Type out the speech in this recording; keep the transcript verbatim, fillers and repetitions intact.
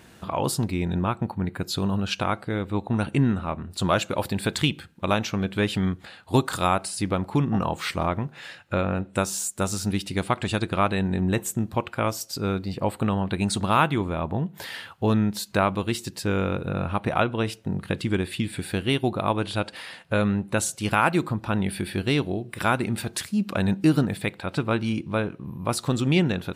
nach außen gehen, in Markenkommunikation auch eine starke Wirkung nach innen haben. Zum Beispiel auf den Vertrieb. Allein schon mit welchem Rückgrat sie beim Kunden aufschlagen. Äh, das, das ist ein wichtiger Faktor. Ich hatte gerade in dem letzten Podcast, äh, den ich aufgenommen habe, da ging es um Radiowerbung. Und da berichtete äh, H P Albrecht, ein Kreativer, der viel für Ferrero gearbeitet hat, ähm, dass die Radiokampagne für Ferrero gerade im Vertrieb einen irren Effekt hatte, weil die, weil was konsumieren denn